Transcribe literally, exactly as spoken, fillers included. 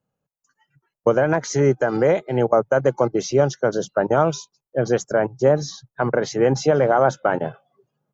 Podran accedir també en igualtat de condicions que els espanyols els estrangers amb residència legal a Espanya.